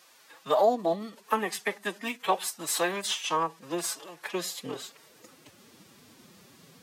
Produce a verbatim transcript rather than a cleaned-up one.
The album unexpectedly tops the sales chart this Christmas.